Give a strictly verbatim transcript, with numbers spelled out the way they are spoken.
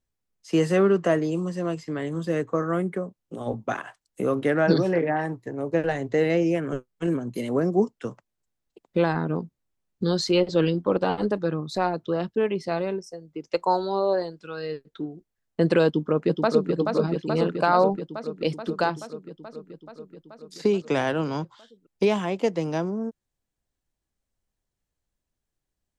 Si ese brutalismo, ese maximalismo se ve corroncho, no va. Yo quiero algo elegante, no que la gente vea y diga, no, el man tiene buen gusto. Claro. No, sí, eso es lo importante, pero, o sea, tú debes priorizar el sentirte cómodo dentro de tu, dentro de tu propio espacio, porque al fin y al cabo es tu casa. Sí, claro, ¿no? Y ajá, y que tengan